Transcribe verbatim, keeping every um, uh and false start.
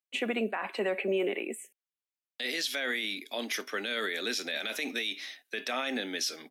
contributing back to their communities. It is very entrepreneurial, isn't it? And I think the the dynamism